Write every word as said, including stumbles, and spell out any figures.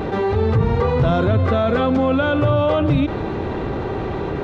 తరతరములలో